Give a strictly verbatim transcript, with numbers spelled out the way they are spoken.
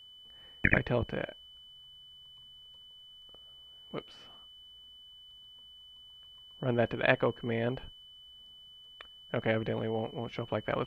If I tell it to, whoops, run that to the echo command. Okay, evidently it won't, won't show up like that. Let's